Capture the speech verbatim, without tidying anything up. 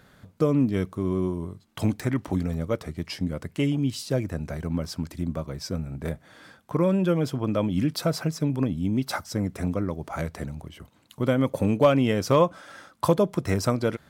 어떤 이제 그 동태를 보이느냐가 되게 중요하다. 게임이 시작이 된다. 이런 말씀을 드린 바가 있었는데 그런 점에서 본다면 일 차 살생부는 이미 작성이 된 걸라고 봐야 되는 거죠. 그다음에 공관위에서 컷오프 대상자를